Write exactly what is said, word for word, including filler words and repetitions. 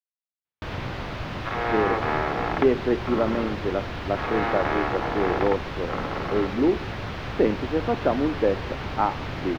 che effettivamente la, la scelta avuta sul rosso e il blu. Semplice, facciamo un test A B.